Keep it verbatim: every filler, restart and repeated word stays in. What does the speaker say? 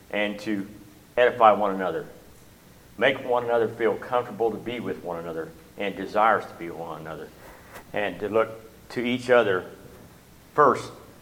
and to edify one another. Make one another feel comfortable to be with one another and desires to be with one another. And to look to each other first